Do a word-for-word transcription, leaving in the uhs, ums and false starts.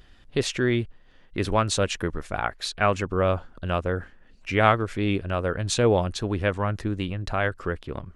History is one such group of facts, algebra another, geography another, and so on till we have run through the entire curriculum.